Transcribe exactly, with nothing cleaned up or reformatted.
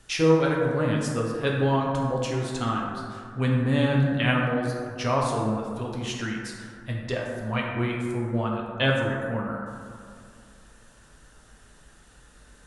show at a glance those headlong, tumultuous times when men and animals jostle in the filthy streets, and death might wait for one at every corner.